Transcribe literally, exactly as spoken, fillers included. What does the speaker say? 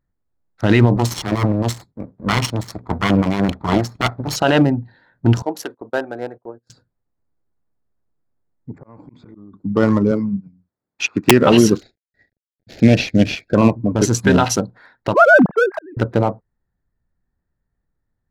فليه ما تبصش عليها من نص، بلاش نص الكوباية المليان الكويس، لأ بُص عليها من من خُمس الكوباية المليان الكويس. آه، خُمس الكوباية المليان مش كتير أوي أحسن. بس ماشي، ماشي كلامك بس منطقي still ماشي. أحسن. طب أنت بتلعب